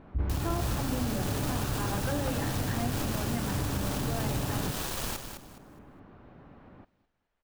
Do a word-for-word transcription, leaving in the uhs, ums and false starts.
ชอบทำบุญอยู่หรือเปล่าคะแล้วก็เลยอยากจะให้คุณมดเนี่ยมาทำบุญด้วยค่ะ